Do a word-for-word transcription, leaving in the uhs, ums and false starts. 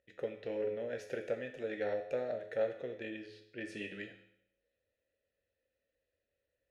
Il contorno è strettamente legata al calcolo dei residui.